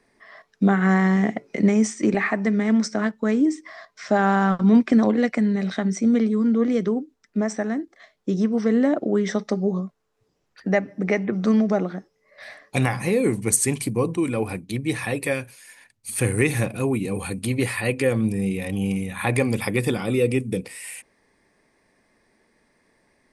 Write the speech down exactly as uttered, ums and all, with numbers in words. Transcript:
مع ناس إلى حد ما مستواها كويس. فممكن أقول لك إن الخمسين مليون دول يدوب مثلا يجيبوا فيلا ويشطبوها. ده بجد بدون مبالغة. انا عارف، بس انتي برضو لو هتجيبي حاجة فارهة قوي، او هتجيبي حاجة من يعني حاجة من الحاجات العالية جدا،